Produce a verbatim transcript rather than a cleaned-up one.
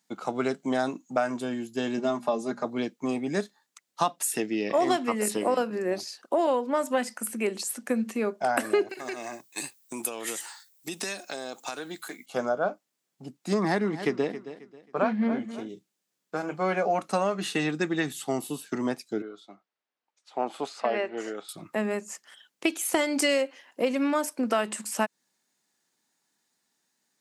kabul etmeyen bence yüzde elliden fazla kabul etmeyebilir. Top seviye. Olabilir, top seviye. olabilir. O olmaz, başkası gelir. Sıkıntı yok. Aynen. Doğru. Bir de e, para bir kenara, gittiğin her ülkede, her ülkede bırak hı hı. ülkeyi. Yani böyle ortalama bir şehirde bile sonsuz hürmet görüyorsun. Sonsuz saygı evet. görüyorsun. Evet. Peki sence Elon Musk mı daha çok saygı